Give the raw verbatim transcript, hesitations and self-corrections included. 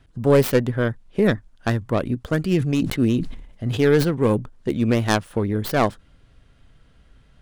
The boy said to her, "Here, I have brought you plenty of meat to eat, and here is a robe that you may have for yourself."